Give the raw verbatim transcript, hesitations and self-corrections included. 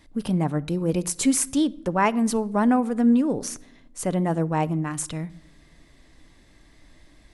"We can never do it. It's too steep. The wagons will run over the mules," said another wagon master.